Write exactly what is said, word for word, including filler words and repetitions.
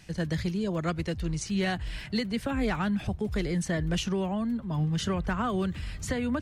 الداخلية والرابطة التونسية للدفاع عن حقوق الإنسان، مشروع أو مشروع تعاون سيمكن